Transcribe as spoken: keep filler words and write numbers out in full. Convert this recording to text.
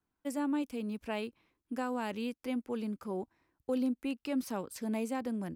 नैरोजा मायथाइनिफ्राय गावारि ट्रेम्प'लिनखौ अलिम्पिक गेम्सआव सोनाय जादोंमोन।